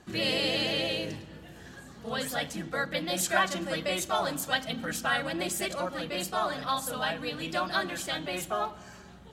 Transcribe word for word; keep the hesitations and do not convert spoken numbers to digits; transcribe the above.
Big. Boys like to burp and they scratch and play baseball and sweat and perspire when they sit or play baseball. And also I really don't understand baseball.